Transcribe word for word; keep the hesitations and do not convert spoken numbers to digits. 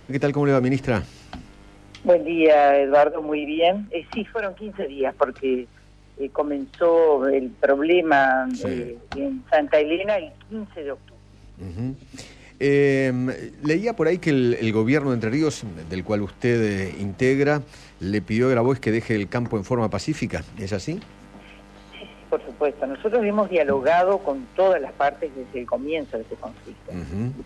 ¿Qué tal? ¿Cómo le va, ministra? Buen día, Eduardo, muy bien. Eh, sí, fueron quince días porque eh, comenzó el problema sí. eh, en Santa Elena el quince de octubre. Uh-huh. Eh, leía por ahí que el, el gobierno de Entre Ríos, del cual usted eh, integra, le pidió a Grabois que deje el campo en forma pacífica. ¿Es así? Sí, por supuesto. Nosotros hemos dialogado con todas las partes desde el comienzo de este conflicto. Uh-huh.